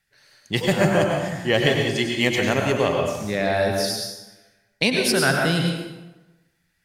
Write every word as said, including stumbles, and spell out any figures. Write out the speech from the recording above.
Yeah, yeah. Is the answer none of the above? Yeah, it's Anderson. I think